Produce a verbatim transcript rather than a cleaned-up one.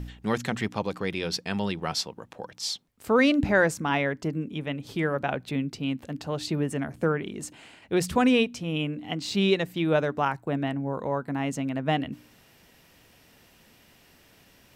North Country Public Radio's Emily Russell reports. Farine Paris-Meyer didn't even hear about Juneteenth until she was in her thirties. It was twenty eighteen, and she and a few other black women were organizing an event in